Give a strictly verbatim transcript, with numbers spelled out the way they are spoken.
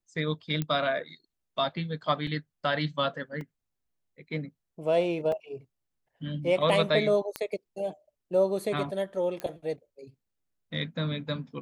से वो खेल पा रहा है, बाकी में काबिल तारीफ बात है भाई, है कि नहीं? वही वही हम्म, एक और टाइम पे बताइए। लोग उसे कितना लोग उसे हाँ, कितना ट्रोल कर रहे थे भाई। एकदम एकदम